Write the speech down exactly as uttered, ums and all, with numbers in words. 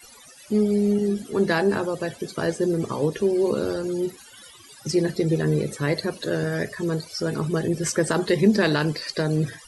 Und dann aber beispielsweise mit dem Auto, ähm, also je nachdem, wie lange ihr Zeit habt, äh, kann man sozusagen auch mal in das gesamte Hinterland dann